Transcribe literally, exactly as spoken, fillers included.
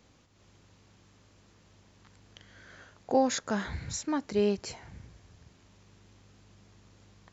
кошка смотреть